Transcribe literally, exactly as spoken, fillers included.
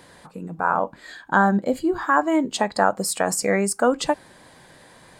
talking about. Um, if you haven't checked out the stress series, go check